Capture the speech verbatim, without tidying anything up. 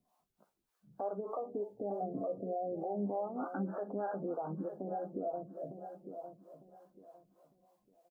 Orduko sistemen eta egungoa antzatuak dira, definizioaren.